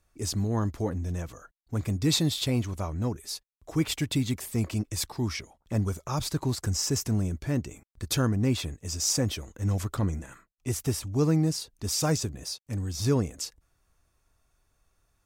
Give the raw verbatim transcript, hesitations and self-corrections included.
is more important than ever. When conditions change without notice, quick strategic thinking is crucial. And with obstacles consistently impending, determination is essential in overcoming them. It's this willingness, decisiveness, and resilience